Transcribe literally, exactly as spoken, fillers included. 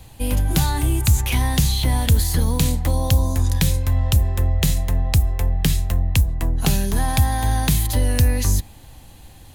Lights cast shadows so bold. Our laughter